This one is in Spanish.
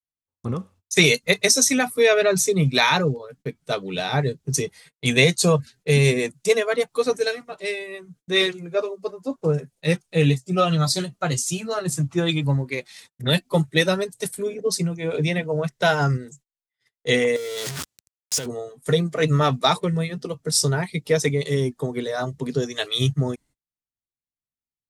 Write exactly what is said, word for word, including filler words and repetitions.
¿o no? Sí, e- esa sí la fui a ver al cine, y claro, espectacular. Sí. Y de hecho, eh, tiene varias cosas de la misma, eh, del Gato con Botas dos, pues es- el estilo de animación es parecido en el sentido de que como que no es completamente fluido, sino que tiene como esta, mm, eh, o sea, como un frame rate más bajo el movimiento de los personajes que hace que eh, como que le da un poquito de dinamismo